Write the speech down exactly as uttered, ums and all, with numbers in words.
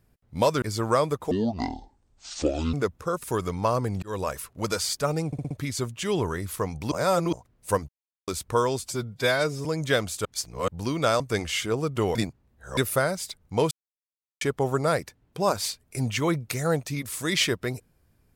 Mother is around the corner. Find the perfect for the mom in your life with a stunning piece of jewelry from Blue Nile. From pearls to dazzling gemstones, Blue Nile things she'll adore. Fast, most ship overnight. Plus, enjoy guaranteed free shipping